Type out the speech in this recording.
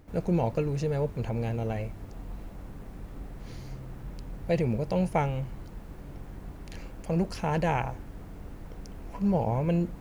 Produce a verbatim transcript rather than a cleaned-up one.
แล้วคุณหมอก็รู้ใช่ไหมว่าผมทำงานอะไรไปถึงผมก็ต้องฟังฟังลูกค้าด่าคุณหมอมัน